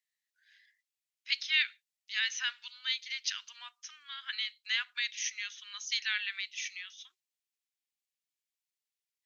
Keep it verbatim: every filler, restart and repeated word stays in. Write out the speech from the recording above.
Peki, yani, sen bununla ilgili hiç adım attın mı? Hani, ne yapmayı düşünüyorsun? Nasıl ilerlemeyi düşünüyorsun?